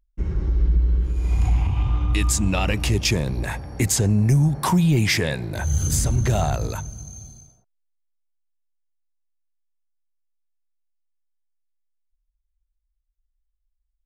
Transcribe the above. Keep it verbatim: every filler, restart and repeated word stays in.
It's not a kitchen, it's a new creation. Samgal.